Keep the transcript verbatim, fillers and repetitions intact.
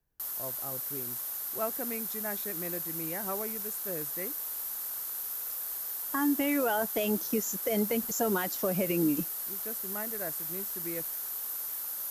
of our dreams. Welcoming Jinashe Melody-Mia. How are you this Thursday? I'm very well, thank you, and thank you so much for having me. You just reminded us it needs to be a